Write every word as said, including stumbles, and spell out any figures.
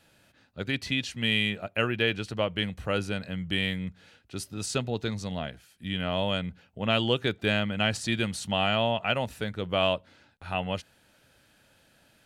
Like they teach me every day just about being present and being just the simple things in life, you know? And when I look at them and I see them smile, I don't think about how much